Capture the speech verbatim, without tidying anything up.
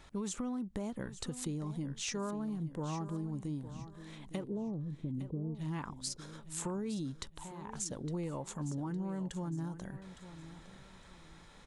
It was really better was to really feel better him surely and broadly within, at large in the great house, free to pass at will from one room to another.